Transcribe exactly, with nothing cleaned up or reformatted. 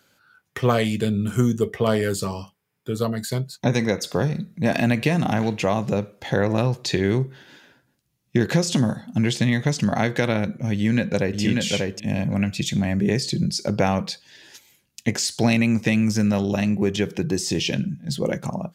played and who the players are. Does that make sense? I think that's great. Yeah. And again, I will draw the parallel to your customer, understanding your customer. I've got a, a unit that I teach unit that I, uh, when I'm teaching my M B A students about explaining things in the language of the decision is what I call it.